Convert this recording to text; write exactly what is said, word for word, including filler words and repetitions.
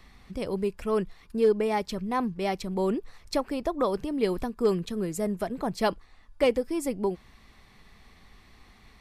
thể Omicron như B A chấm năm, B A chấm bốn, trong khi tốc độ tiêm liều tăng cường cho người dân vẫn còn chậm. Kể từ khi dịch bùng